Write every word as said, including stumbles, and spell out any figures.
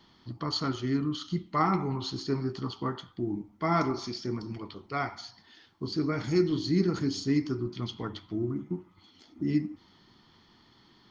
de passageiros que pagam no sistema de transporte público para o sistema de mototáxi, você vai reduzir a receita do transporte público e